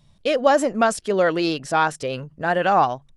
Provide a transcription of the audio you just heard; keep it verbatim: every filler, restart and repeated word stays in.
It wasn't muscularly exhausting, not at all.